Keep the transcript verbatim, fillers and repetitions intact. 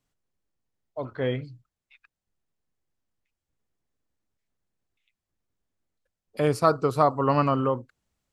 Ok. Exacto, o sea, por lo menos lo